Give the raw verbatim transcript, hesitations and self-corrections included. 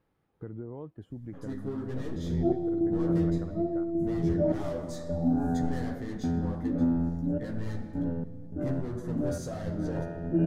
Per due volte supplica le divinità supreme per sventare la calamità. Major out to Vantage Market, and then inward from this side was all